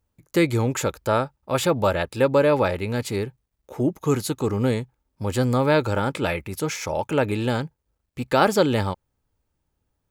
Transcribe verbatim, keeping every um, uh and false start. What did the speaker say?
ते घेवंक शकता अशा बऱ्यांतल्या बऱ्या वायरिंगाचेर खूब खर्च करूनय म्हज्या नव्या घरांत लायटीचो शॉक लागिल्ल्यान पिकार जाल्लें हांव.